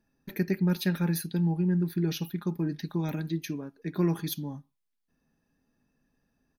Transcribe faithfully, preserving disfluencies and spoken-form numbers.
Ikerketek martxan jarri zuten mugimendu filosofiko-politiko garrantzitsu bat: ekologismoa.